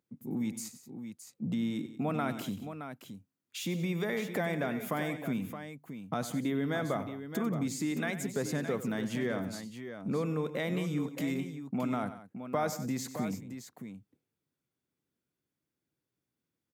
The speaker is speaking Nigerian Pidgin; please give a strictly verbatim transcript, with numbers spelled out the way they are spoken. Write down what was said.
with with the monarchy. Monarchy. She be very kind and fine queen. As we dey remember, truth be say ninety percent of Nigerians no know any U K monarch pass this queen.